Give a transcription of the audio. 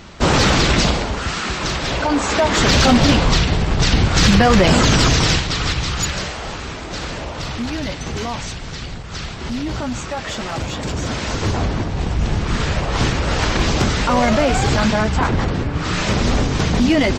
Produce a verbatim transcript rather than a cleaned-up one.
Construction complete. Building. Unit lost. New construction options. Our base is under attack. Unit